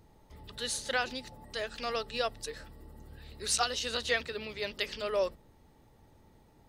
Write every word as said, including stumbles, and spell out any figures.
Bo to jest strażnik technologii obcych. Już ale się zaciąłem, kiedy mówiłem technologii.